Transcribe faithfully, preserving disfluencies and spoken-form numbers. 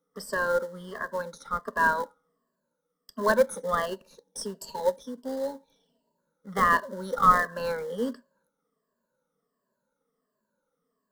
episode, we are going to talk about what it's like to tell people that we are married